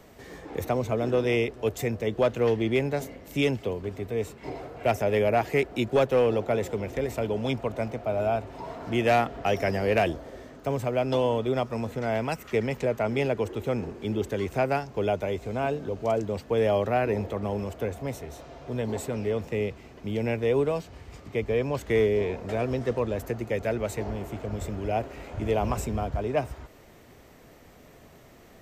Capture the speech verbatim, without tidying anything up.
Estamos hablando de ochenta y cuatro viviendas, ciento veintitrés plazas de garaje y cuatro locales comerciales, algo muy importante para dar vida al cañaveral. Estamos hablando de una promoción además que mezcla también la construcción industrializada con la tradicional, lo cual nos puede ahorrar en torno a unos tres meses. Una inversión de once millones de euros que creemos que realmente por la estética y tal va a ser un edificio muy singular y de la máxima calidad.